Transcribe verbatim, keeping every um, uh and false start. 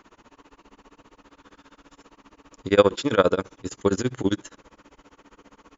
Я очень рада. Используй пульт.